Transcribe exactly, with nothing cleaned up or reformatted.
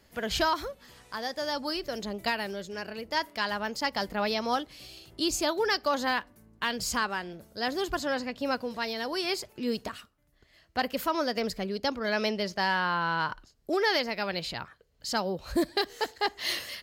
Però això, a data d'avui, doncs encara no és una realitat, cal avançar, cal treballar molt, i si alguna cosa en saben les dues persones que aquí m'acompanyen avui és lluitar. Perquè fa molt de temps que lluiten, probablement des de... Una des de que va néixer, segur.